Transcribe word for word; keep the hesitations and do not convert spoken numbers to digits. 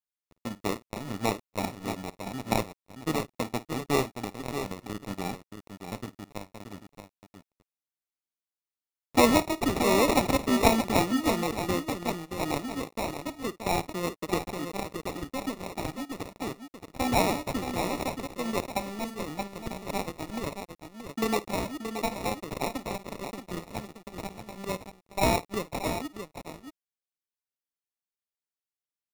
Hầu hết các thành phố và các trung tâm chính về một số thành phần của nắng hiệu quả đã rất vượt qua từ việc triển khai thực hiện nghị quyết một trăm tám mươi tám. Trong đó, thành phố đã tập trung việc tăng năm phẩy năm phần trăm so với tháng mười, mười một tháng, mười một tháng, phẩy sáu phần trăm so với cùng kỳ năm hai nghìn không trăm hai mươi và việc tăng việc tăng.